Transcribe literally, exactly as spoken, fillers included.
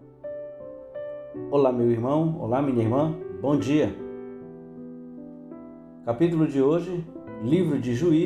Olá, meu irmão, olá, minha irmã, bom dia. Capítulo de hoje, livro de Juízes,